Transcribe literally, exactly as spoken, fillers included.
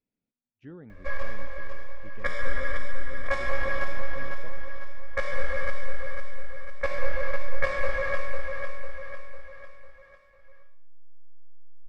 During his playing career, he gained connections with United States national soccer.